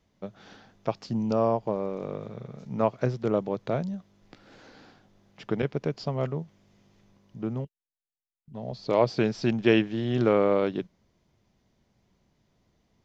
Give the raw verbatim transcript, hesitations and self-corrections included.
partie nord, euh, nord-est de la Bretagne. Tu connais peut-être Saint-Malo? De nom? Non, ça, c'est c'est une vieille ville. euh, il y a-